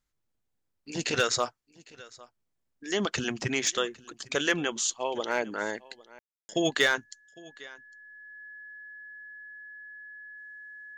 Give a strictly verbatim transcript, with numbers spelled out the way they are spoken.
ليه كده يا صاحبي؟ ليه ما كلمتنيش؟ طيب كنت تكلمني بالصحاب، انا قاعد معاك، اخوك يعني.